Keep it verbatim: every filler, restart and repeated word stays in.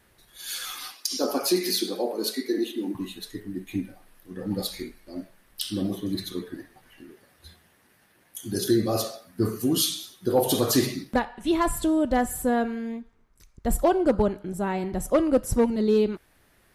Da verzichtest du darauf, aber es geht ja nicht nur um dich, es geht um die Kinder oder um das Kind. Ne? Und da muss man sich zurücknehmen, habe ich schon gesagt. Und deswegen war es bewusst, darauf zu verzichten. Wie hast du das, ähm, das Ungebundensein, das ungezwungene Leben?